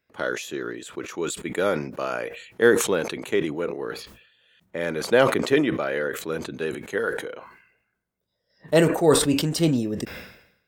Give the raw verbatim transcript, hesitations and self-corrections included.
Empire series, which was begun by Eric Flint and Katie Wentworth, and is now continued by Eric Flint and David Carrico. And of course, we continue with the